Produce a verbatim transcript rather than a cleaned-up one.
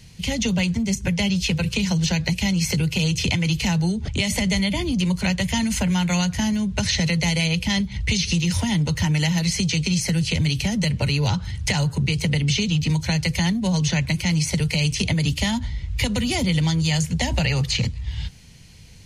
کە جو بایدن دەستبەرداری کێبڕکەی هەڵبژاردنەکانی سەرۆکایەتی ئەمریکا بوو، یاسادانەرانی دیموکراتەکان و فەرمانڕەواکان و بەخشە رەدارایەکان پێشگیری خۆیان بۆ کامەلا هەرسی جێگری سەرۆکی ئەمریکا دەربڕیوە تاوەکو بێتە بەربژێری دیموکراتەکان بۆ هەڵبژاردنەکانی سەرۆکایەتی ئەمریکا کە بڕیارە لە مانگی یازدەدا بەڕێوە بچێت.